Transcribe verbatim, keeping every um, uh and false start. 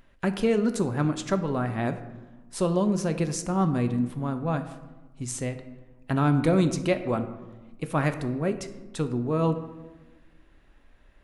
I care little how much trouble I have, so long as I get a Star Maiden for my wife, he said, and I am going to get one, if I have to wait till the world